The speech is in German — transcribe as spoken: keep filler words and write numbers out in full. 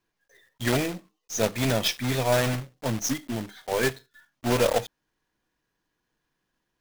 Jung, Sabina Spielrein und Sigmund Freud wurde auf